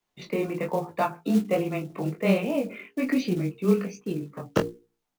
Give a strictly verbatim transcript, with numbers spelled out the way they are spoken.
süsteemide kohta intellivent punkt ee või küsi meilt julgesti infot.